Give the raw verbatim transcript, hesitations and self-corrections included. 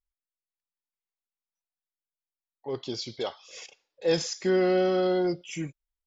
Ok, super. Est-ce que tu